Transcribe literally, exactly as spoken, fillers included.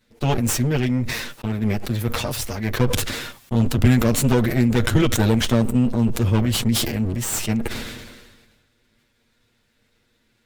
Da in Simmering haben wir die Metro die Verkaufstage gehabt und da bin ich den ganzen Tag in der Kühlabteilung gestanden und da habe ich mich ein bisschen